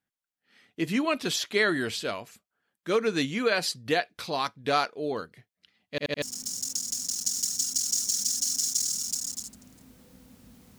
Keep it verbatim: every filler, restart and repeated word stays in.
If you want to scare yourself, go to the U S debt clock dot org. And